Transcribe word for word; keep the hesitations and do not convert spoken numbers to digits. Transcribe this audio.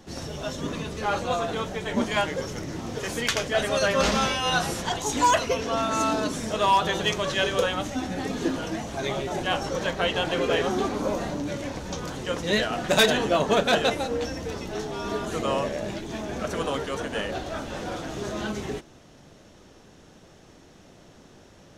足元気をつけてこちら。手すりこちらでございます。どうぞ手すりこちらでございます。じゃあこちら階段でございます。気をつけて。大丈夫か。ちょっと足元を気をつけて。